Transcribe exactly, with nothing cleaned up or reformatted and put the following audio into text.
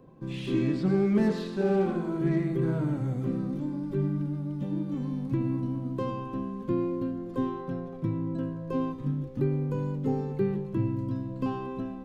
She's a mystery girl.